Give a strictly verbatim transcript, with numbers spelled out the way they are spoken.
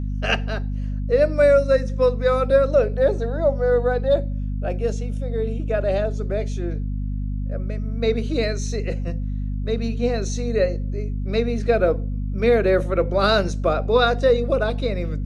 Them mirrors ain't supposed to be on there. Look, there's the real mirror right there. I guess he figured he got to have some extra. Maybe he can't see. Maybe he can't see that. Maybe he's got a mirror there for the blind spot. Boy, I tell you what, I can't even